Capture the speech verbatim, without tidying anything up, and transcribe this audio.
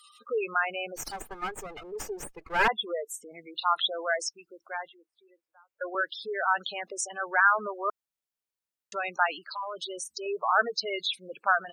My name is Tesla Munson, and this is The Graduates, the interview talk show where I speak with graduate students about their work here on campus and around the world. I'm joined by ecologist Dave Armitage from the Department